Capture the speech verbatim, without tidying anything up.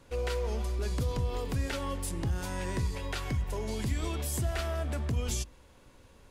Let go of it all tonight, or will you decide to push